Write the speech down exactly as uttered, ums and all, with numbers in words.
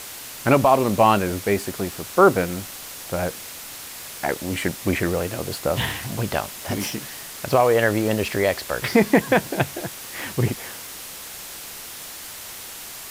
I know bottled and bonded is basically for bourbon, but I, we should we should really know this stuff. We don't. That's, that's why we interview industry experts. we